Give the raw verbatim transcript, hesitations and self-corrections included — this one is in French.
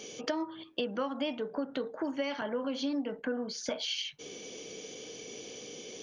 L'étang est bordé de coteaux couverts à l'origine de pelouses sèches.